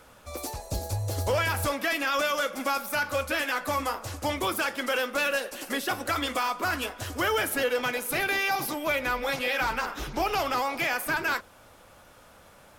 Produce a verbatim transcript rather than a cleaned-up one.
Oya songei na wewe pumbavu zako tena koma. Punguza kimbele mbele, mishafu kama mimba apanya. Wewe sere mani sere ya uzuwe na mwenye rana. Mbona unaongea sana?